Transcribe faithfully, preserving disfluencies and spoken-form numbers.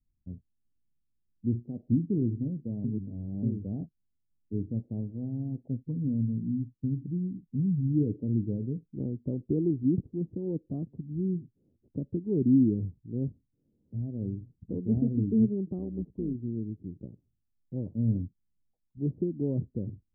dos capítulos, né, da, da mangá, eu já tava acompanhando e sempre em dia, tá ligado? Ah, então, pelo visto, você é um otaku de categoria, né? Cara, então deixa eu te perguntar umas coisinhas aqui, então. Ó, hum. Você gosta